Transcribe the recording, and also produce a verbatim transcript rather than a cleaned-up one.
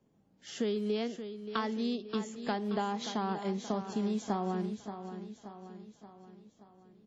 Shui Lian, Ali Iskandar Shah and Sautini Sawan.